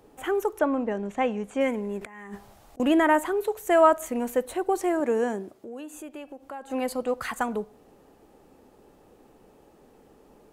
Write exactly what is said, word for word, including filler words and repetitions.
상속 전문 변호사 유지은입니다. 우리나라 상속세와 증여세 최고 세율은 오이시디 국가 중에서도 가장 높